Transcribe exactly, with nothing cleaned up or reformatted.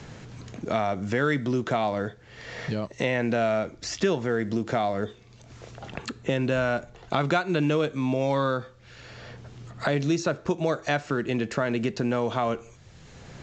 uh, very blue collar, yeah, and uh, still very blue collar. And uh, I've gotten to know it more. I, at least I've put more effort into trying to get to know how it